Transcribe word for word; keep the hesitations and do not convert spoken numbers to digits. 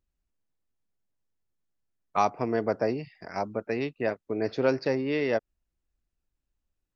आप हमें बताइए, आप बताइए कि आपको नेचुरल चाहिए या